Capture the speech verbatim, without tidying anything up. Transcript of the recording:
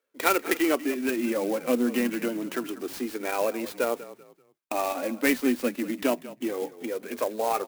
kind of picking up the, the you know what other games are doing in terms of the seasonality stuff. Uh, and basically, it's like if you dump, you know, you know, it's a lot of